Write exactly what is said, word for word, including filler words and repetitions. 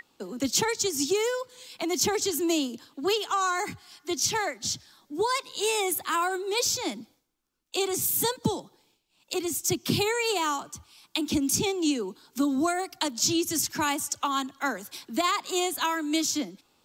The church is you and the church is me. We are the church. What is our mission? It is simple. It is to carry out and continue the work of Jesus Christ on earth. That is our mission.